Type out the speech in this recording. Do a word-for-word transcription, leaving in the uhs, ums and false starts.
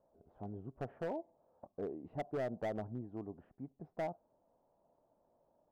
es war eine super Show. Ich habe ja da noch nie Solo gespielt bis da.